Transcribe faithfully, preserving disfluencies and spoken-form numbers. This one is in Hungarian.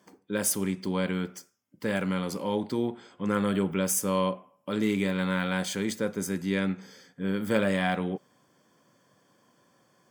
leszorító erőt termel az autó, annál nagyobb lesz a, a légellenállása is, tehát ez egy ilyen velejáró